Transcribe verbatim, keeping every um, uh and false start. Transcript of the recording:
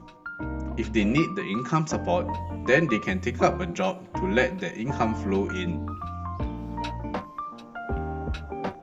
If they need the income support, then they can take up a job to let the income flow in.